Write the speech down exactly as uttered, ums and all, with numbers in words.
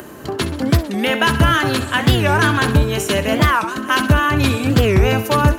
Me bakani adi yora ma kinye sebela akani ndewe for